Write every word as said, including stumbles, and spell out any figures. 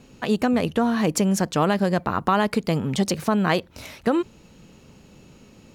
而今日亦都係證實咗咧，佢嘅爸爸咧決定唔出席婚禮。咁